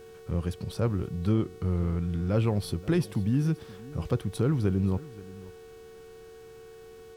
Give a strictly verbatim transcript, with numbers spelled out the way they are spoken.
euh, responsable de euh, l'agence Place to Biz. Alors pas toute seule, vous allez nous en